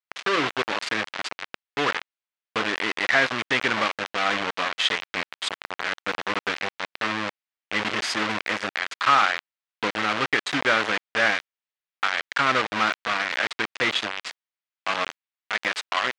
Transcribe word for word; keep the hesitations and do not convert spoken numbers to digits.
I really live on San Francisco for it, but it, it, it has me thinking about the value about Shaquille or something. I read a little bit in my opinion. Maybe his ceiling isn't as high, but when I look at two guys like that, I kind of, my, my expectations, uh, I guess, aren't